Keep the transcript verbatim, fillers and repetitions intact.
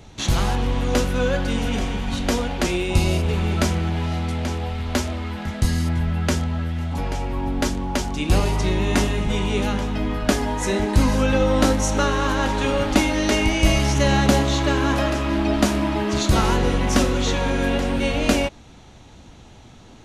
Schreiben nur für dich und mich. Die Leute hier sind cool und smart und die Lichter der Stadt, sie strahlen so schön.